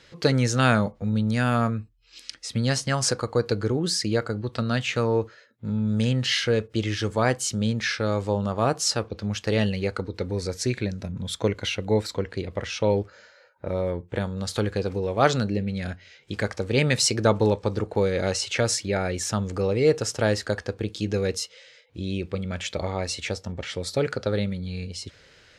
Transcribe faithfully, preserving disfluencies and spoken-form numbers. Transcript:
будто, не знаю, у меня... С меня снялся какой-то груз, и я как будто начал меньше переживать, меньше волноваться, потому что реально я как будто был зациклен, там, ну, сколько шагов, сколько я прошел, э, прям настолько это было важно для меня, и как-то время всегда было под рукой, а сейчас я и сам в голове это стараюсь как-то прикидывать и понимать, что, ага, сейчас там прошло столько-то времени.